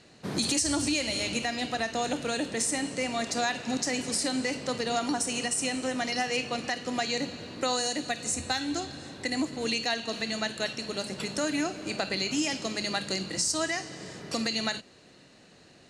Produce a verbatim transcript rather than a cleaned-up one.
¿Y qué se nos viene? Y aquí también para todos los proveedores presentes hemos hecho mucha difusión de esto, pero vamos a seguir haciendo de manera de contar con mayores proveedores participando. Tenemos publicado el convenio marco de artículos de escritorio y papelería, el convenio marco de impresora, convenio marco